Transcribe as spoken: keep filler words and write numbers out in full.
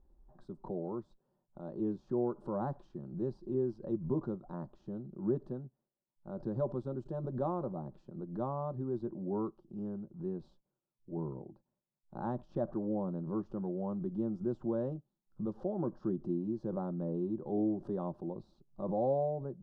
of course, uh, is short for action. This is a book of action written uh, to help us understand the God of action, the God who is at work in this world. Acts chapter one and verse number one begins this way: "The former treatise have I made, O Theophilus, of all that